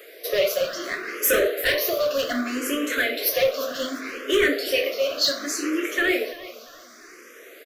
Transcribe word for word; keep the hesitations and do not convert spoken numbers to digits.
Nice idea. So, absolutely amazing time to start looking and to take advantage of this unique time.